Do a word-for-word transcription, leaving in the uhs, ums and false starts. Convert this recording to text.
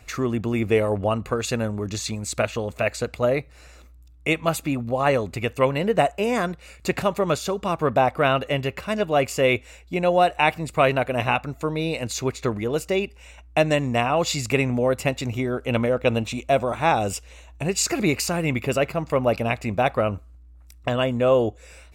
truly believe they are one person and we're just seeing special effects at play. It must be wild to get thrown into that and to come from a soap opera background and to kind of like say, you know what, acting's probably not going to happen for me and switch to real estate. And then now she's getting more attention here in America than she ever has. And it's just going to be exciting because I come from like an acting background and I know